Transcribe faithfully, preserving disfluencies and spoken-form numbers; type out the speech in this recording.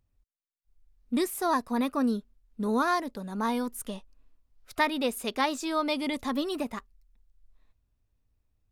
ルッソは子猫にノワールと名前をつけ、二人で世界中を巡る旅に出た。